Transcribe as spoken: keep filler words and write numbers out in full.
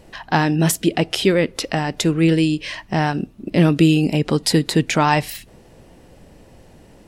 uh, must be accurate uh, to really, um, you know, being able to to drive